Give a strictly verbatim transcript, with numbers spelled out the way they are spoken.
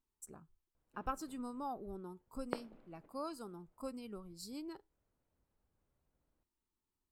cela. À partir du moment où on en connaît la cause, on en connaît l'origine,